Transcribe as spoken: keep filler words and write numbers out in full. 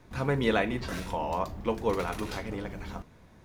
ถ้าไม่มีอะไรนี่ผมขอรบกวนเวลาลูกค้าแค่นี้แล้วกันนะครับ